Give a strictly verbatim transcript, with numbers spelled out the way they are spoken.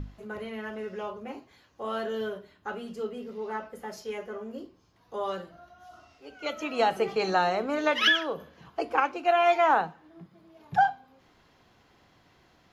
हमारे नैना मेरे ब्लॉग में, और अभी जो भी होगा आपके साथ शेयर करूंगी। और ये क्या चिड़िया से खेल रहा है मेरे लड्डू, कहाँ टिक कराएगा।